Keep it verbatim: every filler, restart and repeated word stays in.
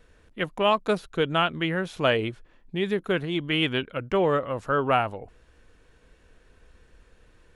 If Glaucus could not be her slave, neither could he be the adorer of her rival.